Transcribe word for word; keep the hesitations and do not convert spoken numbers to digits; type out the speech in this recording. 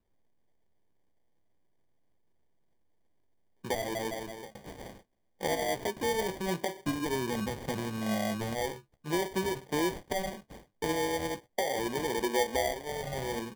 effettivamente dovrebbe essere un nuovo. Devo vedere questa, e poi volevo riguardare